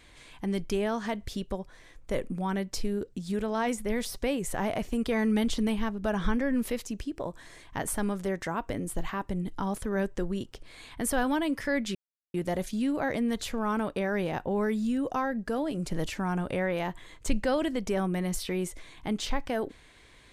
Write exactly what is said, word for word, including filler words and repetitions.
And the Dale had people that wanted to utilize their space. I, I think Aaron mentioned they have about one hundred fifty people at some of their drop-ins that happen all throughout the week. And so I want to encourage you that if you are in the Toronto area or you are going to the Toronto area, to go to the Dale Ministries and check out